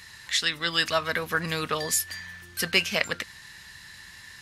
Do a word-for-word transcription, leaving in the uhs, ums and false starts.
Actually really love it over noodles. It's a big hit with the